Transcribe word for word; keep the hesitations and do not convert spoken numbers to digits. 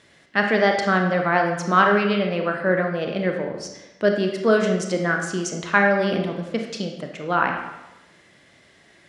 After that time, their violence moderated and they were heard only at intervals, but the explosions did not cease entirely until the fifteenth of July.